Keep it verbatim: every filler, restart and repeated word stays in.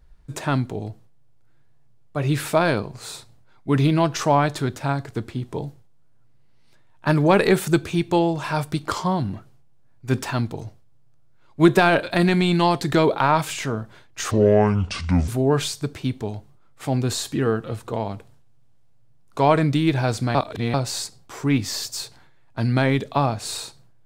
the temple, but he fails. Would he not try to attack the people? And what if the people have become the temple? Would that enemy not go after trying to divorce the people from the Spirit of God? God indeed has made us priests and made us